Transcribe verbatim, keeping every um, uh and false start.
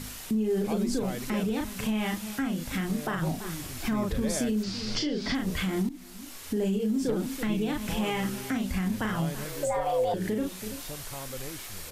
như ứng dụng i đê ép Care Ải Tháng Bảo, How to Xin Trừ Khang Tháng. Lấy ứng dụng i đê ép Care Ải Tháng Bảo.